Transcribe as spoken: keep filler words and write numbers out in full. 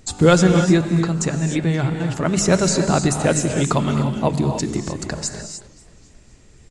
börsennotierten Konzernen. Liebe Johanna, ich freue mich sehr, dass du da bist. Herzlich willkommen im Audio-C T Podcast.